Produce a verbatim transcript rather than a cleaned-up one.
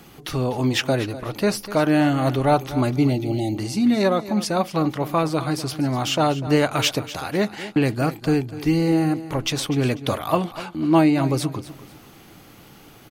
O mișcare de protest care a durat mai bine de un an de zile, iar acum se află într-o fază, hai să spunem așa, de așteptare legată de procesul electoral. Noi am văzut cu